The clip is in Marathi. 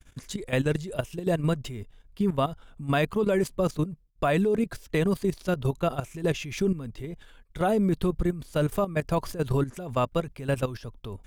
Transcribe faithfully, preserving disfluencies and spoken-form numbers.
ची ॲलर्जी असलेल्यांमध्ये किंवा मॅक्रोलाइड्सपासून पायलोरिक स्टेनोसिसचा धोका असलेल्या शिशूंमध्ये ट्रायमिथोप्रिम सल्फामेथॉक्सॅझोलचा वापर केला जाऊ शकतो.